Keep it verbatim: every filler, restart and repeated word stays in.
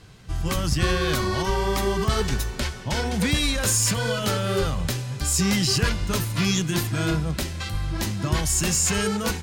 Croisière en vogue, on vit à cent à l'heure. Si j'aime t'offrir des fleurs, danser c'est notre